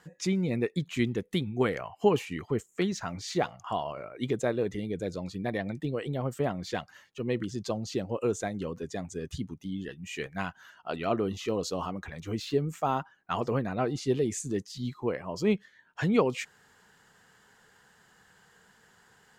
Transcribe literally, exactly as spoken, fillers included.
今年的一军的定位哦，或许会非常像、哦、一个在乐天，一个在中信，那两个人定位应该会非常像，就 maybe 是中线或二三游的这样子的替补第一人选。那、呃、有要轮休的时候，他们可能就会先发，然后都会拿到一些类似的机会、哦、所以很有趣。